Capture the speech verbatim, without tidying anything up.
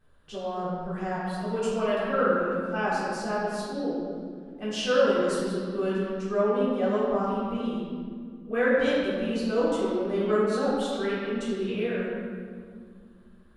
John, perhaps, of which one had heard in the class at Sabbath school. And surely this was a good, droning, yellow-bodied bee. Where did the bees go to when they rose up straight into the air?